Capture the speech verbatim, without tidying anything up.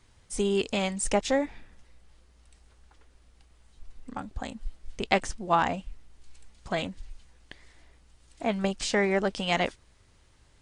see in Sketcher, wrong plane, the X Y plane, and make sure you're looking at it